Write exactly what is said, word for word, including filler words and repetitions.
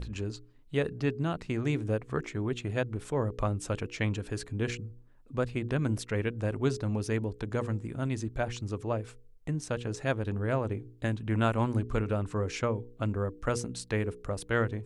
advantages, yet did not he leave that virtue which he had before upon such a change of his condition, but he demonstrated that wisdom was able to govern the uneasy passions of life, in such as have it in reality, and do not only put it on for a show, under a present state of prosperity.